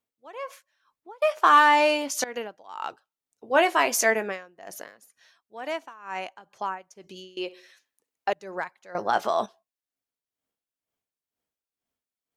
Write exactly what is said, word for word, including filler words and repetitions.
what if, what if I started a blog? What if I started my own business? What if I applied to be a director level?